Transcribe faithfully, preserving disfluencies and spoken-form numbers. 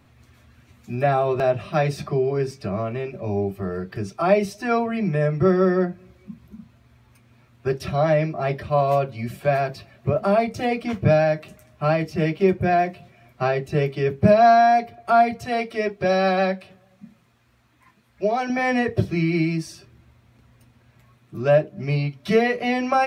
Now that high school is done and over, 'cause I still remember the time I called you fat, but I take it back, I take it back, I take it back, I take it back. One minute, please. Let me get in my